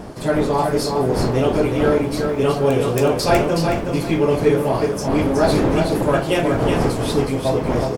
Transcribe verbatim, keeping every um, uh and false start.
Attorney's office, and they don't go to hearings, they don't go anywhere. They don't cite them, these people don't pay the fines. We've arrested people for our camping for sleeping in public places.